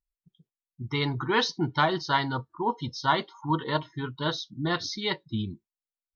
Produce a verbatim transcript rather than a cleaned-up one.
Den größten Teil seiner Profizeit fuhr er für das Mercier-Team.